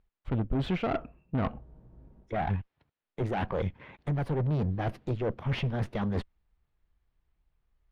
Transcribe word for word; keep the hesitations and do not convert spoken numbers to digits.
For the booster shot? No. Yeah, exactly. And that's what I mean. That's if you're pushing us down this